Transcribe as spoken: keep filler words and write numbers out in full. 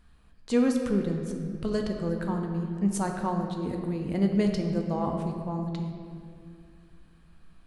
Jurisprudence, political economy, and psychology agree in admitting the law of equality.